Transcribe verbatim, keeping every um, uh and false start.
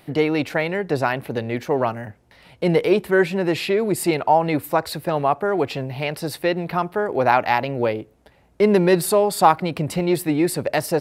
Daily trainer designed for the neutral runner. In the eighth version of the shoe, we see an all-new Flexifilm upper, which enhances fit and comfort without adding weight. In the midsole, Saucony continues the use of S S